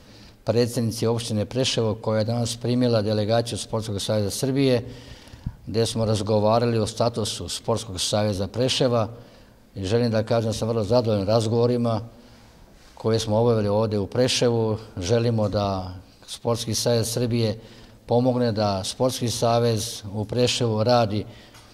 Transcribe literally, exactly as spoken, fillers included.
predsjednici opštine Preševo, koja je danas primila delegaciju Sportskog saveza Srbije, gdje smo razgovarali o statusu Sportskog saveza Preševa i želim da kažem da sam vrlo zadovoljan razgovorima koje smo obavili ovdje u Preševu. Želimo da Sportski savez Srbije pomogne da Sportski savez u Preševu radi